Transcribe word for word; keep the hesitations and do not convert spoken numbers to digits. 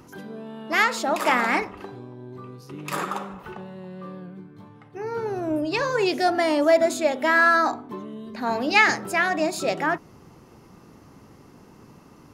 拉手感。嗯，又一个美味的雪糕，同样浇点雪糕。